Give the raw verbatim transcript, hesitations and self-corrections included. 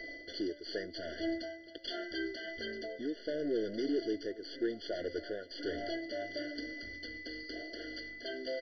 key at the same time. Your phone will immediately take a screenshot of the current screen.